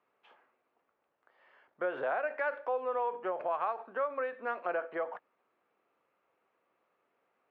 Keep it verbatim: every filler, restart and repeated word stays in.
Biz harakat qoldirib, Jo'qor Xalq Jumhuriyatining irqiy